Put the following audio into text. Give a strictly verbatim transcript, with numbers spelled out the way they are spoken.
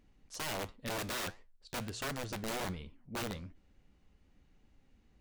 Outside, in the dark, stood the soldiers of the enemy, waiting.